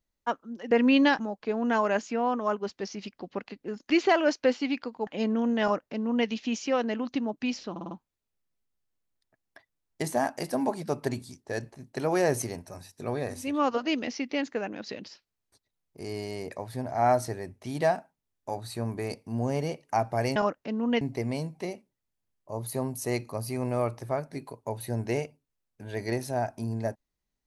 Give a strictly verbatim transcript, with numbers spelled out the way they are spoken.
ah, termina como que una oración o algo específico, porque eh, dice algo específico como en un, or- en un edificio, en el último piso. Está, está un poquito tricky. Te, te- te lo voy a decir entonces, te lo voy a Ni decir. modo, dime, si tienes que darme opciones. Eh, opción A se retira, opción B muere Or- En un, ed- aparentemente, opción C consigue un nuevo artefacto y co- opción D regresa a Inglaterra.